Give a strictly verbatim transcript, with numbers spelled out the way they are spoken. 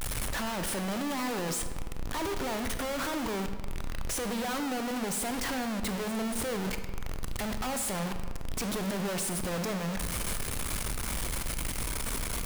hard for many hours, had at length grown hungry, so the young woman was sent home to bring them food, and also to give the horses their dinner.